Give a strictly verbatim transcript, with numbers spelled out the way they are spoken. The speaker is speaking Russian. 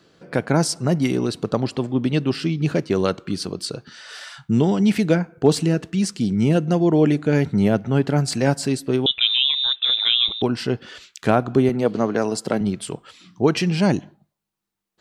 Как раз надеялась, потому что в глубине души не хотела отписываться. Но нифига, после отписки ни одного ролика, ни одной трансляции с твоего... Больше, как бы я ни обновляла страницу. Очень жаль.